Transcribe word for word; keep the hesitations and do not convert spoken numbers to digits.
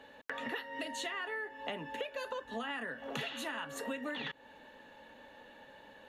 Cut the chatter and pick up a platter. Good job, Squidward.